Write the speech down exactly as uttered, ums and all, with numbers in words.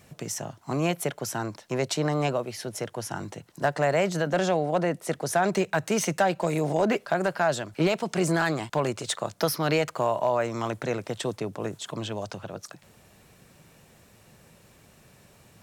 pisao. On je cirkusant i većina njegovih su cirkusanti. Dakle, reći da državu vode cirkusanti, a ti si taj koji ju vodi, kako da kažem, lijepo priznanje političko. To smo rijetko ovaj, imali prilike čuti u političkom životu u Hrvatskoj.